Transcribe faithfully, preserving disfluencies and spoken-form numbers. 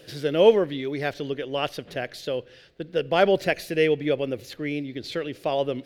This is an overview. We have to look at lots of texts. So the, the Bible text today will be up on the screen. You can certainly follow them